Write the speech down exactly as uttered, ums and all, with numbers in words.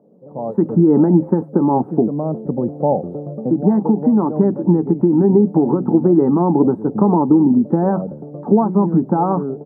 ce qui est manifestement faux. Et bien qu'aucune enquête n'ait été menée pour retrouver les membres de ce commando militaire, trois ans plus tard,